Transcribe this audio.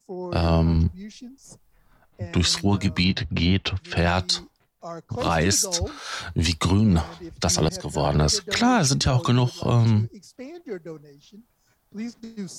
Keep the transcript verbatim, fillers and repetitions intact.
ähm, durchs Ruhrgebiet geht, fährt, reist, wie grün das alles geworden ist. Klar, es sind ja auch genug ähm,